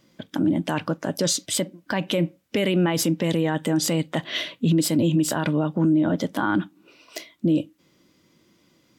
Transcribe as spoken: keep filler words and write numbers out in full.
Kunnioittaminen tarkoittaa, että jos se kaikkein perimmäisin periaate on se, että ihmisen ihmisarvoa kunnioitetaan, niin